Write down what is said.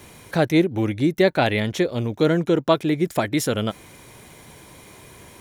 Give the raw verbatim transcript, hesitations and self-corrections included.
खातीर भुरगीं त्या कार्यांचें अनुकरण करपाक लेगीत फाटीं सरनात.